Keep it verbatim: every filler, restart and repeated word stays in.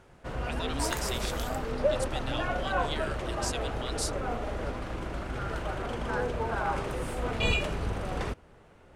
I thought it was sensational. It's been now one year and seven months.